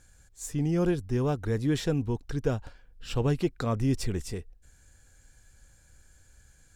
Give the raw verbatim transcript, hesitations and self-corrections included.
সিনিয়রের দেওয়া গ্র্যাজুয়েশন বক্তৃতা সবাইকে কাঁদিয়ে ছেড়েছে।